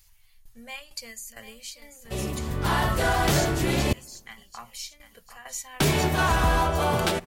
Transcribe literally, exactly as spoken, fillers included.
made a solution was to have an option because our